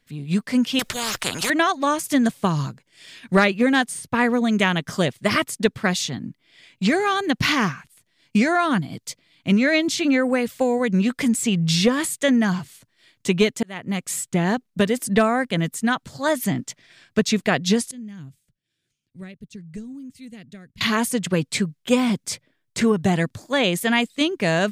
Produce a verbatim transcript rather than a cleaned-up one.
you. You can keep walking. You're not lost in the fog, right? You're not spiraling down a cliff. That's depression. You're on the path. You're on it, and you're inching your way forward, and you can see just enough to get to that next step, but it's dark and it's not pleasant, but you've got just enough, right? But you're going through that dark passageway to get to a better place. And I think of